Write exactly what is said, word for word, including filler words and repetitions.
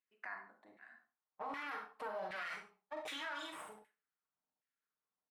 干的，对吗？嗯，对对对，挺有意思。